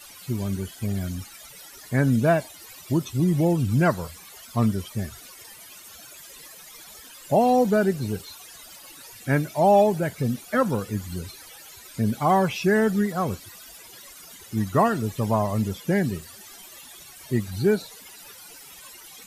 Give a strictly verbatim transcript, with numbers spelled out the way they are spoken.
to understand, and that which we will never understand. All that exists, and all that can ever exist in our shared reality, regardless of our understanding, exists